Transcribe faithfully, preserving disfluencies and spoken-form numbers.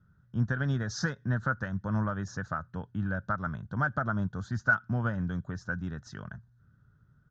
intervenire se nel frattempo non l'avesse fatto il Parlamento. Ma il Parlamento si sta muovendo in questa direzione.